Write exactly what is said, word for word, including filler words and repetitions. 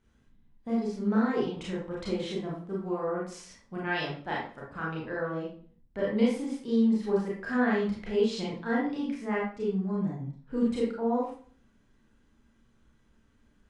That is my interpretation of the words when I am thanked for coming early. But Missus Eames was a kind, patient, unexacting woman who took all